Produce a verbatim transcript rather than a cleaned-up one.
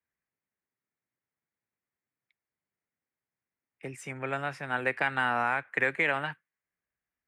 El símbolo nacional de Canadá, creo que era una,